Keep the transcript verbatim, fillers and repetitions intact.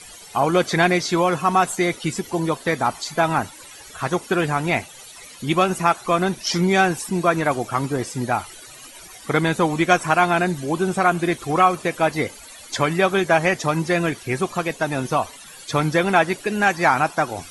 아울러 지난해 시월 하마스의 기습 공격 때 납치당한 가족들을 향해 이번 사건은 중요한 순간이라고 강조했습니다. 그러면서 우리가 사랑하는 모든 사람들이 돌아올 때까지 전력을 다해 전쟁을 계속하겠다면서 전쟁은 아직 끝나지 않았다고